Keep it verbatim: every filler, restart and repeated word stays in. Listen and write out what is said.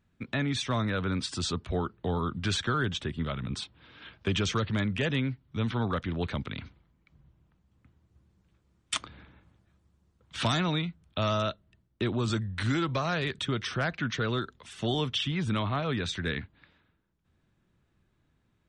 any strong evidence to support or discourage taking vitamins. They just recommend getting them from a reputable company. Finally, uh, it was a goodbye to a tractor trailer full of cheese in Ohio yesterday.